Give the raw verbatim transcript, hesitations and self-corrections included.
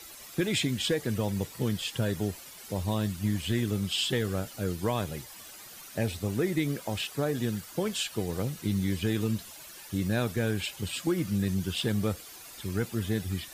finishing second on the points table behind New Zealand's Sarah O'Reilly. As the leading Australian point scorer in New Zealand, he now goes to Sweden in December to represent his